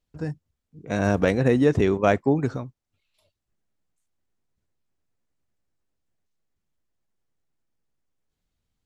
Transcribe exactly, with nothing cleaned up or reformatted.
À, bạn có thể giới thiệu vài cuốn được không?